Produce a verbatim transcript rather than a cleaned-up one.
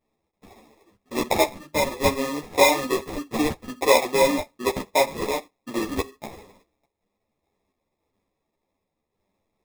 Le principal revenu forme de structure qui coordonne leur appareil.